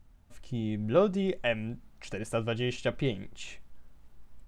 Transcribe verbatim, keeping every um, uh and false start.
Bloody M czterysta dwadzieścia pięć.